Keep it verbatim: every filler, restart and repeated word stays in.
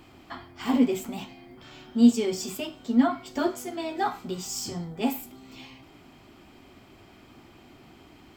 春ですね。二十四節気の一つ目の立春です。